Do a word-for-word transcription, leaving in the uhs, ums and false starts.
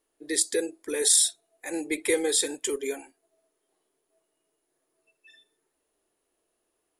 distant place and became a centurion.